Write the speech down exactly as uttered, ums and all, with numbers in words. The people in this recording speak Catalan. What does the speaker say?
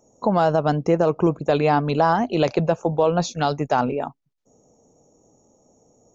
com a davanter del club italià Milà i l'equip de futbol nacional d'Itàlia.